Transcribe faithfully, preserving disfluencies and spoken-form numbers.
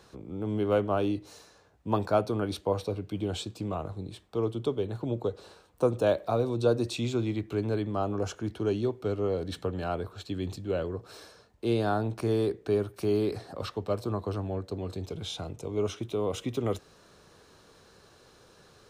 non mi vai mai mancata una risposta per più di una settimana, quindi spero tutto bene. Comunque tant'è, avevo già deciso di riprendere in mano la scrittura io per risparmiare questi ventidue euro, e anche perché ho scoperto una cosa molto molto interessante, ovvero ho scritto, ho scritto un articolo